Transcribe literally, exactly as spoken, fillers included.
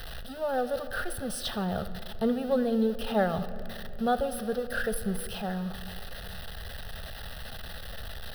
You are a little Christmas child, and we will name you Carol, Mother's little Christmas Carol.